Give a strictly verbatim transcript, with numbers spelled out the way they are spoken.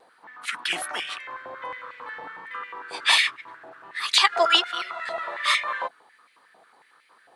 Forgive me. I can't believe you.